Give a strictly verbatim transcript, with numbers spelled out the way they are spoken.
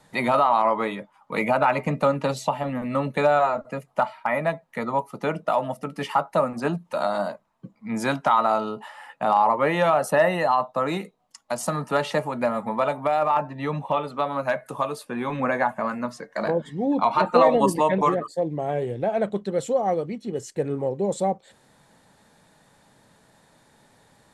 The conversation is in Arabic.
اجهاد على العربيه، واجهاد عليك انت وانت لسه صاحي من النوم كده، تفتح عينك يا دوبك فطرت او ما فطرتش حتى ونزلت، آه نزلت على ال- العربيه سايق على الطريق، اساسا ما بتبقاش شايف قدامك، ما بالك بقى بعد اليوم خالص بقى ما تعبت خالص في اليوم وراجع كمان نفس الكلام. مظبوط، او ده حتى لو فعلا اللي مواصلات كان برضه. بيحصل معايا. لا انا كنت بسوق عربيتي بس كان الموضوع صعب.